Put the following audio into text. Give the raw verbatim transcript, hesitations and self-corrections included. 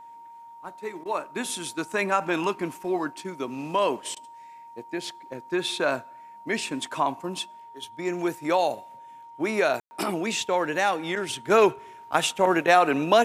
I tell you what, this is the thing I've been looking forward to the most at this at this uh, missions conference, is being with y'all. We uh, we started out years ago. I started out in much